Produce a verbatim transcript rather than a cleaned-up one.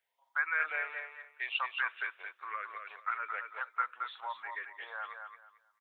Benelem és a Peszet tulajdoképpen ezek, ezek lesz van még egy ilyen